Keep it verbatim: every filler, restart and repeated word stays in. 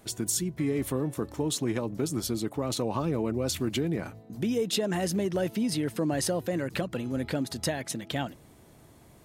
C P A firm for closely held businesses across Ohio and West Virginia. B H M has made life easier for myself and our company when it comes to tax and accounting.